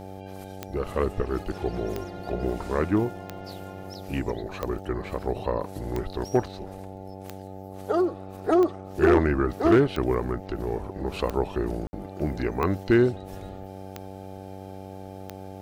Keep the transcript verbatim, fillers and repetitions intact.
dejar el perrete como, como un rayo y vamos a ver qué nos arroja nuestro corzo. Era un nivel tres, seguramente nos, nos arroje un, un diamante.